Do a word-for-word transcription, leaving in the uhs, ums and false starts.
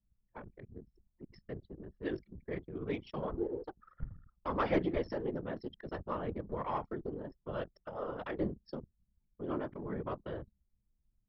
how big this extension this is compared to Elite Sean. Um, I had you guys send me the message because I thought I'd get more offers than this, but uh, I didn't, so we don't have to worry about this.